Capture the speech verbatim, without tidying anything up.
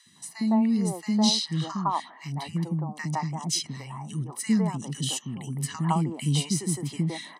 三月三十号来推动大家一起来有这样的一个属灵操练，连续四十天